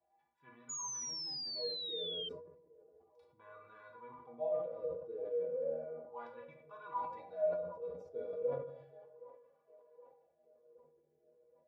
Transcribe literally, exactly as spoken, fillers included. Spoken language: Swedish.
Firmino kommer in lite mer i spelet. Men eh, det var uppenbart att eh, Wilder hittade någonting där att, att störa.